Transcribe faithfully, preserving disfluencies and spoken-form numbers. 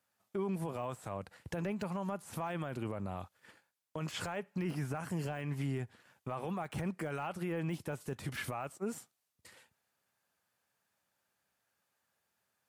irgendwo raushaut, dann denkt doch nochmal zweimal drüber nach. Und schreibt nicht Sachen rein wie, warum erkennt Galadriel nicht, dass der Typ schwarz ist?